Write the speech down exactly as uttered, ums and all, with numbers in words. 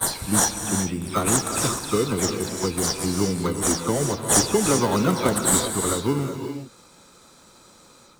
L'énergie paraît certaine avec la troisième saison au mois de décembre et semble avoir un impact sur la volonté.